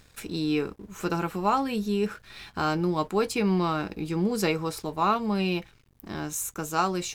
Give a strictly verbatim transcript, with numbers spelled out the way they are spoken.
і фотографували їх. Ну, а потім йому, за його словами, сказали, що